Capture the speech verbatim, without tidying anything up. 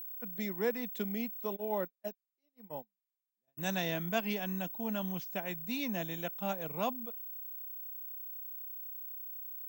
should be ready to meet the Lord at any moment. أننا ينبغي أن نكون مستعدين للقاء الرب